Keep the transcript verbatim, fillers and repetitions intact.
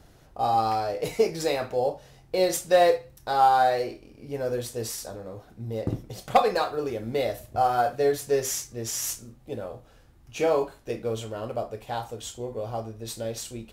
uh, example is that, uh, you know, there's this, I don't know, myth. It's probably not really a myth. Uh, there's this, this, you know, joke that goes around about the Catholic schoolgirl, how this nice, sweet